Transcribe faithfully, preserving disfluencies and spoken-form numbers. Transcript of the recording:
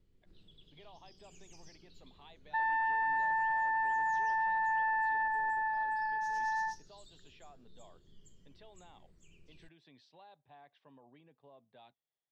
We get all hyped up thinking we're going to get some high-value Jordan Love card, but with zero transparency on available cards and hit rates, it's all just a shot in the dark. Until now, introducing slab packs from arena club dot com.